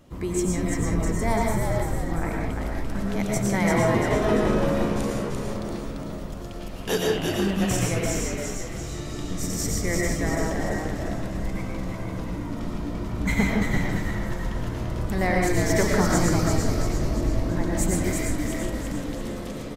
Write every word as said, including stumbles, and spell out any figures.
Beating someone to death. Right. I get to nail it. Come investigate. There's a security guard there. Hilarious, still can't see me.